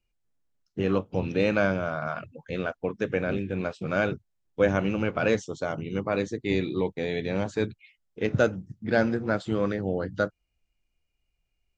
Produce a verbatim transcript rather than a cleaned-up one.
que los condenan a- en la Corte Penal Internacional, pues a mí no me parece, o sea, a mí me parece que lo que deberían hacer estas grandes naciones o estas